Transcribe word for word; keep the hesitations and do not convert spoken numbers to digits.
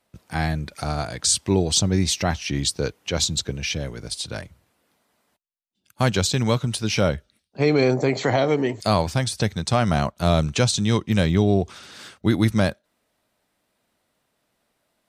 and uh, explore some of these strategies that Justin's going to share with us today. Hi, Justin. Welcome to the show. Hey, man. Thanks for having me. Oh, thanks for taking the time out. Um, Justin, you're, you know, you're, we, we've met